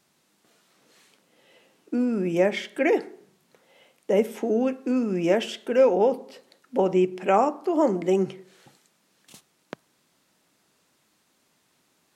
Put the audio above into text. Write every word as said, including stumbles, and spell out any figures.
Ugjærskle. De for ugjærskle åt, både i prat og handling.